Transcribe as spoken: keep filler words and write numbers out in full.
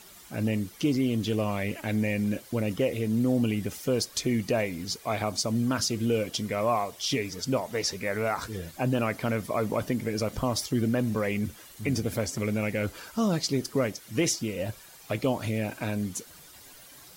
and then giddy in July. And then when I get here, normally the first two days, I have some massive lurch and go, oh, Jesus, not this again. Yeah. And then I kind of, I, I think of it as I pass through the membrane mm. into the festival, and then I go, oh, actually, it's great. This year, I got here and